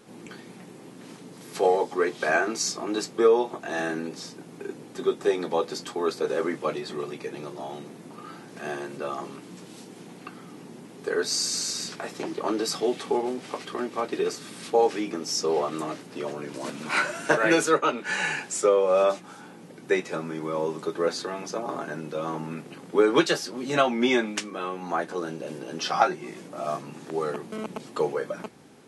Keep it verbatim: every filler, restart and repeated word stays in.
four great bands on this bill, and the good thing about this tour is that everybody is really getting along. And um, there's, I think on this whole tour, touring party there's four vegans, so I'm not the only one on this run. So uh, they tell me where all the good restaurants are, and um, we're, we're just, you know, me and uh, Michael and, and, and Charlie um, were go way back.